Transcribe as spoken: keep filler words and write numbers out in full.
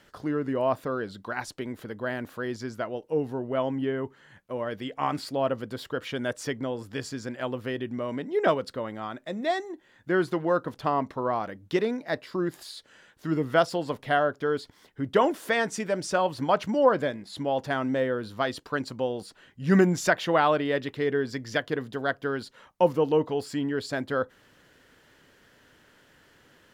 Clear the author is grasping for the grand phrases that will overwhelm you, or the onslaught of a description that signals this is an elevated moment. You know what's going on. And then there's the work of Tom Perrotta, getting at truths through the vessels of characters who don't fancy themselves much more than small-town mayors, vice principals, human sexuality educators, executive directors of the local senior center.